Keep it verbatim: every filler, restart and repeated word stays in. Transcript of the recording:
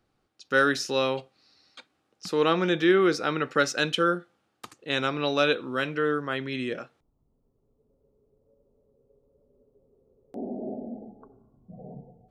It's very slow. So what I'm going to do is I'm going to press enter and I'm going to let it render my media.